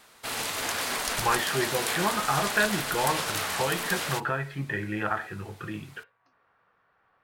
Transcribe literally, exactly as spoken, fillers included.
Mae swyddogion arbenigol yn rhoi cefnogaeth i deulu ar hyn o bryd.